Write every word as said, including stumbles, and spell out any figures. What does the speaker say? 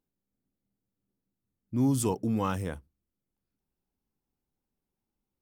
n'ụzọ Umuahia.